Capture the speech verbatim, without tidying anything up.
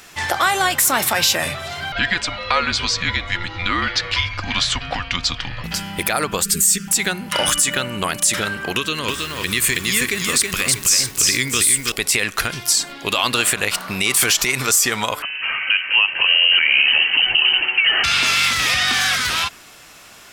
The I Like Sci-Fi Show. Hier geht's um alles, was irgendwie mit Nerd, Geek oder Subkultur zu tun hat. Egal ob aus den siebzigern, achtzigern, neunzigern oder danach. Oder danach. Wenn ihr für wenn ihr irgendwas, irgendwas brennt, brennt oder irgendwas, irgendwas speziell könnt oder andere vielleicht nicht verstehen, was ihr macht.